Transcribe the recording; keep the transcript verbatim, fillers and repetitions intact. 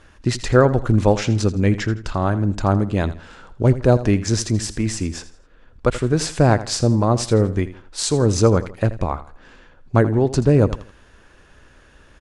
These terrible convulsions of nature, time and time again, wiped out the existing species. But for this fact, some monster of the Saurozoic epoch might rule today up